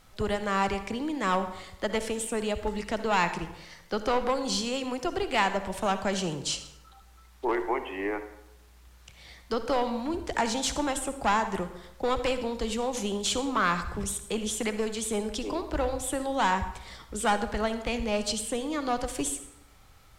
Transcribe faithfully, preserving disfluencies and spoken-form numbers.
na área criminal da Defensoria Pública do Acre. Doutor, bom dia e muito obrigada por falar com a gente. Oi, bom dia. Doutor, muito, a gente começa o quadro com uma pergunta de um ouvinte, o Marcos. Ele escreveu dizendo que comprou um celular usado pela internet sem a nota,